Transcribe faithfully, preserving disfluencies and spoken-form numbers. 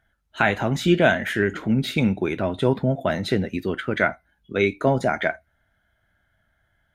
海棠西站是重庆轨道交通环线的一座车站，为高架站。